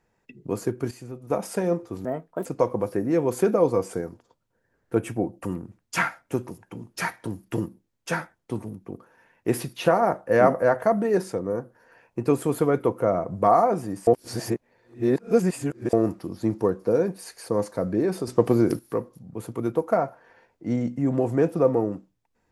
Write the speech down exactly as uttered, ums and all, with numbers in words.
Você precisa dos acentos, né? Quando você toca bateria, você dá os acentos. Então, tipo, tum, tchá, tum, tum, tum, tchá, tum, tum, tchá, tum, tum, tum. Esse tchá é a, é a cabeça, né? Então, se você vai tocar bases, esses pontos importantes, que são as cabeças, para você poder tocar. E, e o movimento da mão